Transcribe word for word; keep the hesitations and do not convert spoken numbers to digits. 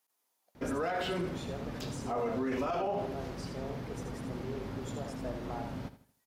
Direction, I would re-level.